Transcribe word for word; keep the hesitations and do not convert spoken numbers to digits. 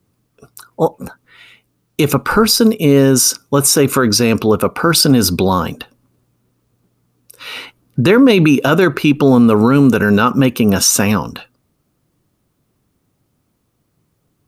Well, if a person is, let's say, for example, if a person is blind, there may be other people in the room that are not making a sound.